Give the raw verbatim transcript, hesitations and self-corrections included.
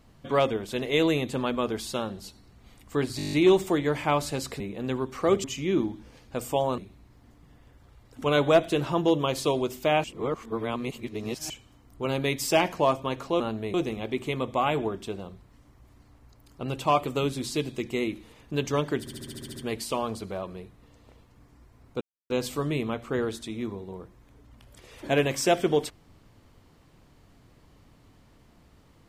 brothers, and alien to my mother's sons. For zeal for your house has come, and the reproach which you have fallen. When I wept and humbled my soul with fasting around me, when I made sackcloth my clothing on me, I became a byword to them. I'm the talk of those who sit at the gate, and the drunkards make songs about me. But as for me, my prayer is to you, O Lord. At an acceptable time,